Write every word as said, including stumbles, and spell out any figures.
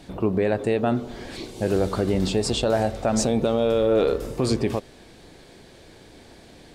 klub életében. Örülök, hogy én is részese lehettem. Szerintem pozitív